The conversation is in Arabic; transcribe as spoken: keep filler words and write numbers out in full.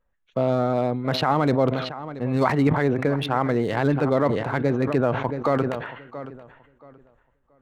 فمش عملي برضه ان الواحد يجيب حاجه زي كده، مش عملي. هل انت جربت حاجه زي كده؟ فكرت؟